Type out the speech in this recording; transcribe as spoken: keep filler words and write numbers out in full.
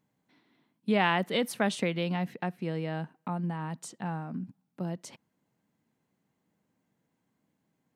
Yeah, it's it's frustrating. I, f- I feel you on that. Um, but